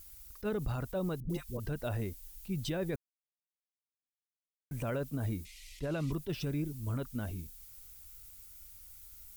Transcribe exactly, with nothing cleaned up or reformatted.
तर भारतामध्ये पद्धत आहे की ज्या व्यक्ती जाळत नाही त्याला मृत शरीर म्हणत नाही.